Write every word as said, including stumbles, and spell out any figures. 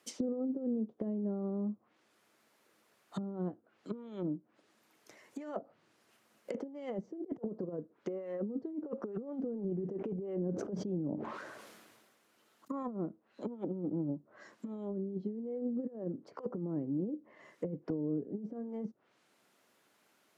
ロンドンに行きたいな。はい。うん。いや、えっとね、住んでたことがあって、もうとにかくロンドンにいるだけで懐かしいの。はい。うんうんうん。もうにじゅうねんぐらい近く前に、えっと、に、さんねん